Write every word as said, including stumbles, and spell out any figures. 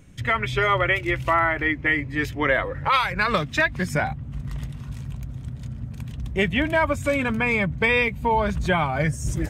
Come to shove, I didn't get fired. They, they just whatever. All right, now look, check this out. If you never seen a man beg for his job, it's, it's